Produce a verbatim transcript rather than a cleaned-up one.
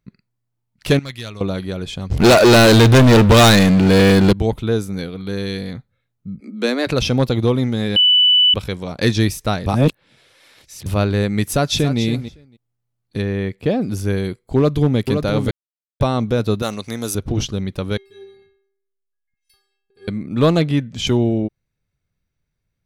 כן מגיע לו להגיע לשם. לדניאל בריין, לברוק לזנר, באמת לשמות הגדולים בחברה, איי ג'יי סטייל. אבל מצד שני, כן, זה כולה דרומקנטייר, ופעם ב, אתה יודע, נותנים איזה פוש למתאבק. לא נגיד שהוא